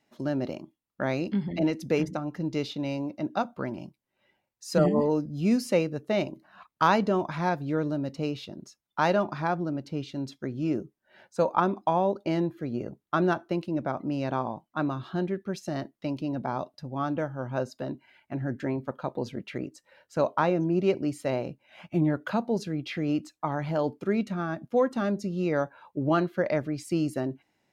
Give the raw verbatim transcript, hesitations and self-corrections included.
limiting, right? Mm-hmm. And it's based on conditioning and upbringing. So mm-hmm. you say the thing, I don't have your limitations. I don't have limitations for you. So I'm all in for you. I'm not thinking about me at all. I'm one hundred percent thinking about Tawanda, her husband, and her dream for couples retreats. So I immediately say, and your couples retreats are held three times, four times a year, one for every season.